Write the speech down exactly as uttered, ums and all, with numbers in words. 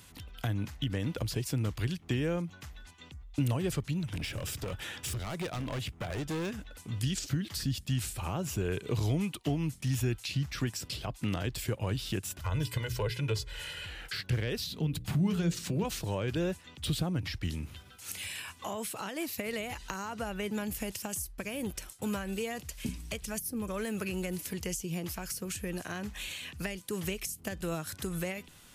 Ein Event am sechzehnten April, der neue Verbindungen schafft. Frage an euch beide, wie fühlt sich die Phase rund um diese G-Tricks Club Night für euch jetzt an? Ich kann mir vorstellen, dass Stress und pure Vorfreude zusammenspielen. Auf alle Fälle, aber wenn man für etwas brennt und man wird etwas zum Rollen bringen, fühlt es sich einfach so schön an, weil du wächst dadurch, du wächst